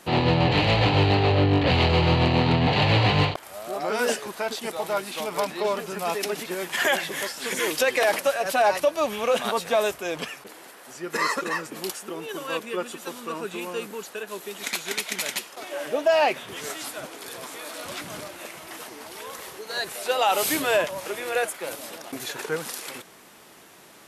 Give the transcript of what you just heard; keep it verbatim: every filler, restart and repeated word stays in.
My skutecznie podaliśmy wam koordynaty, gdzie Czekaj, a kto, a, a kto był w oddziale tym? Z jednej strony, z dwóch stron, kurwa, od pleczu pod prądu. To ich było czterech albo pięciu żywych i medyk. Dudek! Dudek strzela, robimy! Robimy reckę. Mówisz o tym?